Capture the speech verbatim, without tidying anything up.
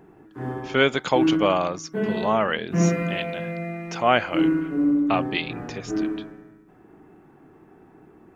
Further cultivars Polaris and Taihope are being tested.